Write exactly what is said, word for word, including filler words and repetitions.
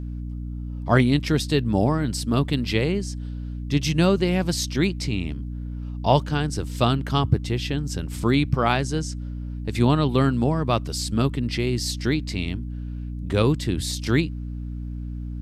Are you interested more in Smokin' Jays? Did you know they have a street team? All kinds of fun competitions and free prizes? If you want to learn more about the Smokin' Jays street team, go to street